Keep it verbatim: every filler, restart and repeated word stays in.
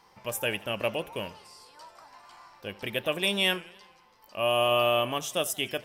поставить на обработку. Так, приготовление. Манштатские